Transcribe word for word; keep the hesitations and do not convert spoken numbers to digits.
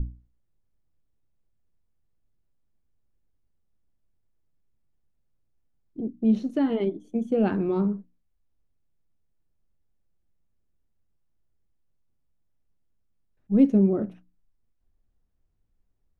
你你是在新西兰吗？我也在墨尔本。